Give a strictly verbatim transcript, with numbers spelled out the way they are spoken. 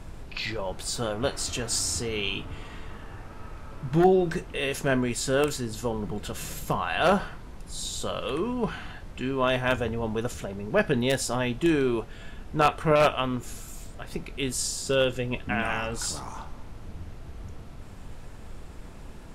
job. So let's just see. Borg, if memory serves, is vulnerable to fire. So, do I have anyone with a flaming weapon? Yes, I do. Nakra, unf I think, is serving as... Nakra.